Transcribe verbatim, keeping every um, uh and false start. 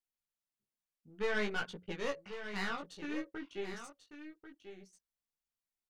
very much a pivot. Very how, much a to pivot. Reduce, how to reduce